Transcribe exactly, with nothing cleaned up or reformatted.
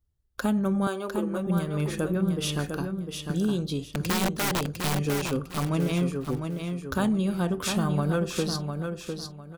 kandi n'omwanya ogurimu ebinyamaishwa by'omu bishaka bingi nk'entare, enjojo hamwe n'enjubu kandi niyo harikushangwa n'orushozi.